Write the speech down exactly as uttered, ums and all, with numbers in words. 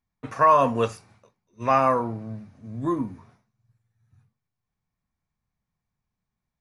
prom with LaRue.